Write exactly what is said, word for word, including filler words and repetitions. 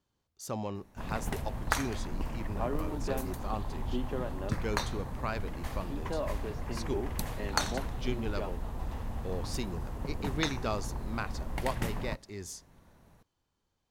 someone has the opportunity, even though I would say the advantage, right to go to a privately funded school at junior level or senior level. It, it really does matter. What they get is